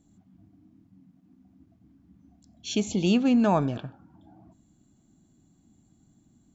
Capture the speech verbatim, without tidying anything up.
счастливый номер